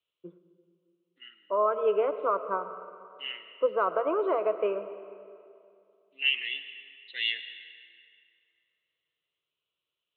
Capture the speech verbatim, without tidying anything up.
और ये गया चौथा। कुछ ज्यादा नहीं हो जाएगा तेल? नहीं नहीं सही है।